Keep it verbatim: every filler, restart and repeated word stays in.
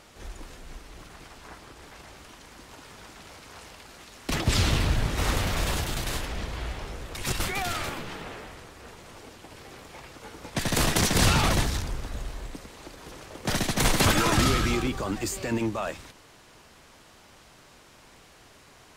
U A V recon is standing by.